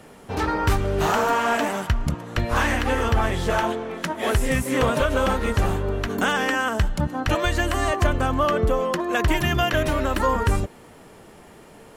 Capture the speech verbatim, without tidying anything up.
Haya, haya ndio maisha, kwa sisi watoto wa kitaa. Haya, tumeshazoea changamoto, lakini bado tunavuka.